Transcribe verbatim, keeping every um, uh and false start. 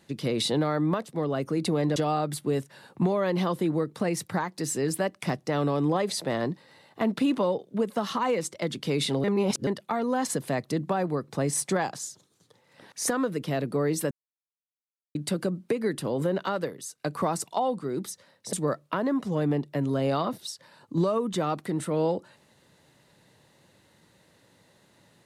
education are much more likely to end up jobs with more unhealthy workplace practices that cut down on lifespan, and people with the highest educational attainment are less affected by workplace stress. Some of the categories that took a bigger toll than others across all groups were unemployment and layoffs, low job control,